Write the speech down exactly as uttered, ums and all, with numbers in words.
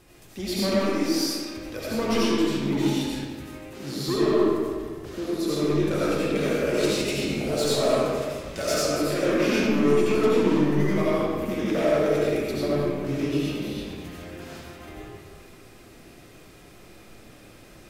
Diesmal ist das Fortschritt nicht so positioniert, dass ich mit der richtigen Auswahl das alles verwischen würde. Ich könnte mir Mühe machen, viele Jahre tätig zu machen, will ich nicht.